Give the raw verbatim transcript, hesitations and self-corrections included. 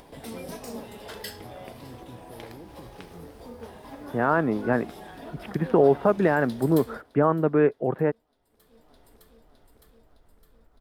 Yani yani içgüdüsü olsa bile yani bunu bir anda böyle ortaya